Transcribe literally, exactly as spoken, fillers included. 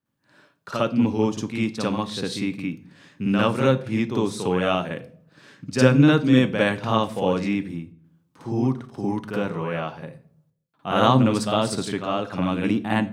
खत्म हो चुकी चमक शशि की, नवरत भी तो सोया है। जन्नत में बैठा फौजी भी फूट फूट कर रोया है। आदाब, नमस्कार, सत श्री अकाल, खमा गणी एंड